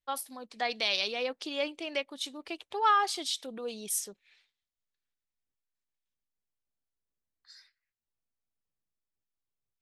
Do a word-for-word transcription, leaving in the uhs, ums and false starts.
Gosto muito da ideia. E aí eu queria entender contigo o que que tu acha de tudo isso.